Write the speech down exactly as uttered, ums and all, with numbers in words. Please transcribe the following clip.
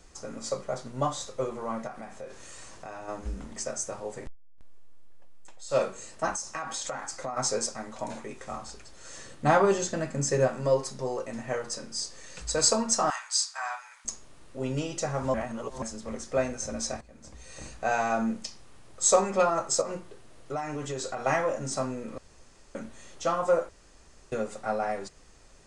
then the subclass must override that method, um, because that's the whole thing. So that's abstract classes and concrete classes. Now we're just going to consider multiple inheritance. So sometimes um, we need to have multiple inheritance. We'll explain this in a second. Um, some, some languages allow it and some don't. Java allows